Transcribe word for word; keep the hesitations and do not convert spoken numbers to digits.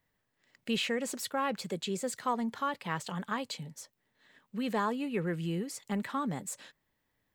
Be sure to subscribe to the Jesus Calling podcast on iTunes. We value your reviews and comments,